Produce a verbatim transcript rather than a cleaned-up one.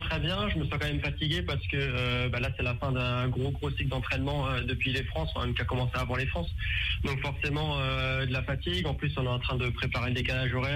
très bien. Je me sens quand même fatigué parce que euh, bah là c'est la fin d'un gros gros cycle d'entraînement euh, depuis les France, enfin, même qui a commencé avant les France. Donc forcément euh, de la fatigue. En plus on est en train de préparer le décalage horaire.